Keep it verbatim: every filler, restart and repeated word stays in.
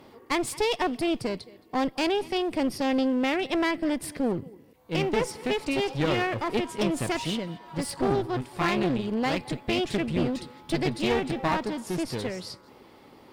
and stay updated on anything concerning Mary Immaculate School. In this fiftieth year of its inception, the school would finally like to pay tribute to the dear departed sisters.